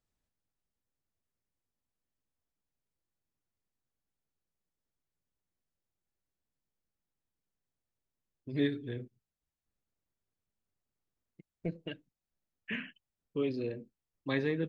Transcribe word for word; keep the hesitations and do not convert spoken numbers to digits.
Meu Deus. Pois é. Mas ainda